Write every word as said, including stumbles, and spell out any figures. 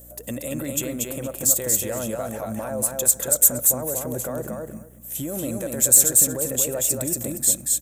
An angry Jamie came up the stairs yelling about how Miles had just cut up some flowers from the garden, fuming that there's a certain way that she likes to do things.